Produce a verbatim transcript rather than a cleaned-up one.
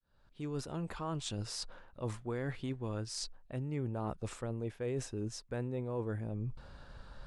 He was unconscious of where he was and knew not the friendly faces bending over him.